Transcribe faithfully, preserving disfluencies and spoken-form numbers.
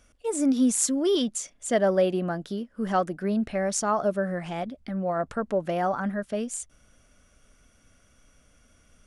"Isn't he sweet?" said a lady monkey who held a green parasol over her head and wore a purple veil on her face.